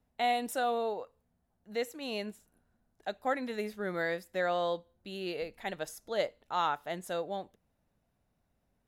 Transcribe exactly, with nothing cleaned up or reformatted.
And so this means, according to these rumors, there'll be kind of a split off. And so it won't